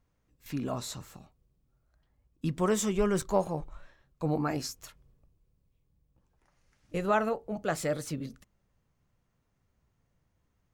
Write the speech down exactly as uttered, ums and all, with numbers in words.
filósofo. Y por eso yo lo escojo como maestro. Eduardo, un placer recibirte.